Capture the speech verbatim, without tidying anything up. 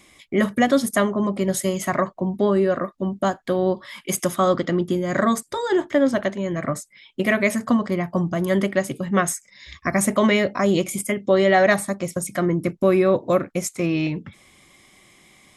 Los platos están como que, no sé, es arroz con pollo, arroz con pato, estofado que también tiene arroz. Todos los platos acá tienen arroz. Y creo que ese es como que el acompañante clásico. Es más, acá se come, ahí existe el pollo a la brasa, que es básicamente pollo, or, este,